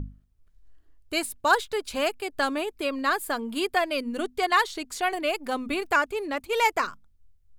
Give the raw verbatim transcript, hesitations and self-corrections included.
તે સ્પષ્ટ છે કે તમે તેમના સંગીત અને નૃત્યના શિક્ષણને ગંભીરતાથી નથી લેતા.